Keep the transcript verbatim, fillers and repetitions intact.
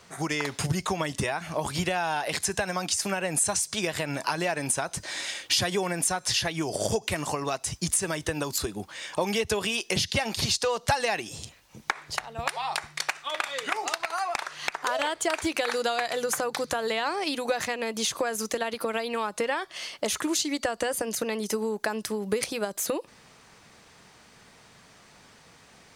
Gure publiko maitea, hor gira ertzetan emankizunaren zazpigarren alearen zat, saio honentzat, saio joken jol bat hitze maiten dautzuegu. Ongi etorri Eskian Kristo taldeari! Txalo! Arratiatik heldu zauku taldea, hirugarren diskoa ez dutelariko oraino atera, esklusibitatez entzunen ditugu kantu berri batzu.